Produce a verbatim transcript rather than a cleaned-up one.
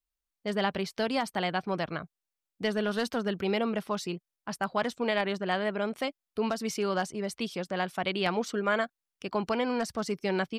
desde la prehistoria hasta la Edad Moderna. Desde los restos del primer hombre fósil hasta ajuares funerarios de la Edad de Bronce, tumbas visigodas y vestigios de la alfarería musulmana que componen una exposición nacida